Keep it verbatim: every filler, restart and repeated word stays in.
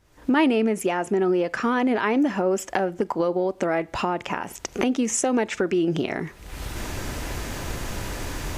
My name is Yasmin Aliyah Khan, and I'm the host of the Global Thread podcast. Thank you so much for being here.